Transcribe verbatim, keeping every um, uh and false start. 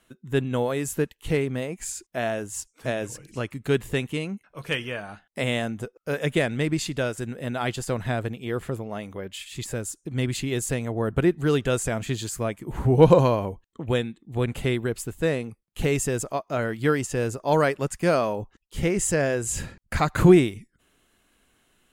the noise that Kay makes as the as noise. Like good thinking. Okay, yeah. And uh, again, maybe she does, and, and I just don't have an ear for the language. She says maybe she is saying a word, but it really does sound. She's just like, whoa. When when Kay rips the thing, Kay says, uh, or Yuri says, "All right, let's go." Kay says, "Kakui."